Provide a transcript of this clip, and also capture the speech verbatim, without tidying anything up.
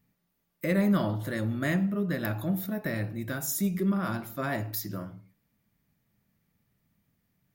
Era inoltre un membro della confraternita Sigma Alpha Epsilon.